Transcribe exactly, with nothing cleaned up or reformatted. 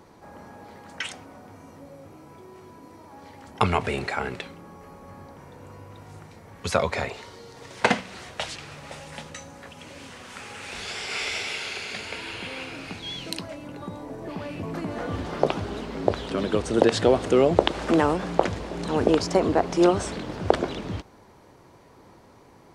I'm not being kind. Was that okay? Do you want to go to the disco after all? No. I want you to take me back to yours.